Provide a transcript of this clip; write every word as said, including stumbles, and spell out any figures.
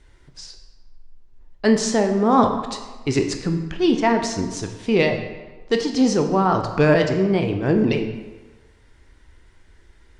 And so marked is its complete absence of fear that it is a wild bird in name only.